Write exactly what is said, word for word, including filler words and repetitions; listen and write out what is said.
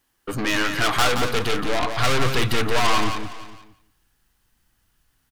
manner, kind of highlight what they did wrong, highlight what they did wrong,